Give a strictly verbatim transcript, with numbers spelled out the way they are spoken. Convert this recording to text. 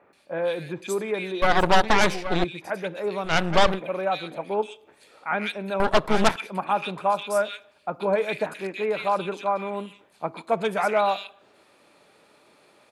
الدستورية اللي أربعة عشر اللي تتحدث أيضا عن باب الحريات والحقوق، عن أنه أكو محاكم خاصة، أكو هيئة تحقيقية خارج القانون، أكو قفز على